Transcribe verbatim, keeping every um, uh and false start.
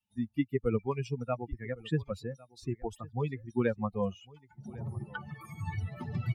Δική και Πελοπόννησο μετά από πυρκαγιά που ξέσπασε σε υποσταθμό ηλεκτρικού ρεύματος.